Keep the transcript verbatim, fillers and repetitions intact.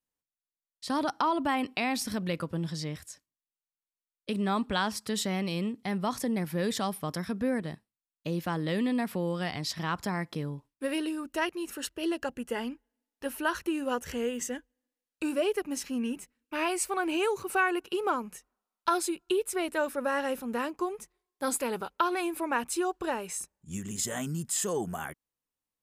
Ze hadden allebei een ernstige blik op hun gezicht. Ik nam plaats tussen hen in en wachtte nerveus af wat er gebeurde. Eva leunde naar voren en schraapte haar keel. We willen uw tijd niet verspillen, kapitein. De vlag die u had gehesen. U weet het misschien niet, maar hij is van een heel gevaarlijk iemand. Als u iets weet over waar hij vandaan komt, dan stellen we alle informatie op prijs. Jullie zijn niet zomaar.